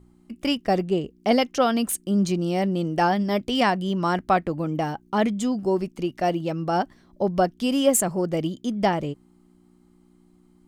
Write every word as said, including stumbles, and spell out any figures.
ಗಾಯತ್ರಿ ಕರ್ಗೆ electronics engineer ನಿಂದ ನಟಿಯಾಗಿ ಮಾರ್ಪಾಟುಗೊಂಡ ಅರ್ಜೂ ಗೋವಿತ್ರಿಕರ್ ಎಂಬ ಒಬ್ಬ ಕಿರಿಯ ಸಹೋದರಿ ಇದ್ದಾರೆ.